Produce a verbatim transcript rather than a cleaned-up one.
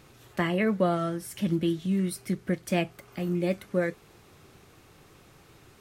Firewalls can be used to protect a network